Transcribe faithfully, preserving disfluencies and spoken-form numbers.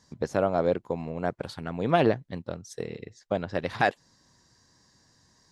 empezaron a ver como una persona muy mala. Entonces, bueno, se alejaron.